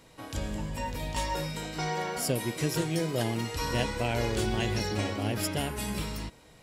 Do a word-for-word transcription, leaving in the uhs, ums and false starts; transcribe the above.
So because of your loan, that borrower might have more livestock,